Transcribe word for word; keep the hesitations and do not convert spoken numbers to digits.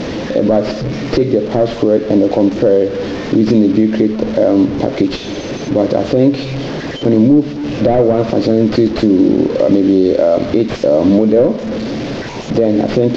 uh, but take the password and uh, compare using the Bcrypt um, package. But I think when you move that one functionality to uh, maybe um, its uh, model, then I think